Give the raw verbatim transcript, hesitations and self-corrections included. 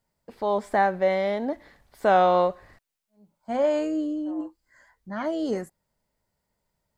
full seven. So Hey, nice.